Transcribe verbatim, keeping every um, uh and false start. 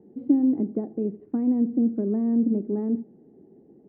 and debt-based financing for land make land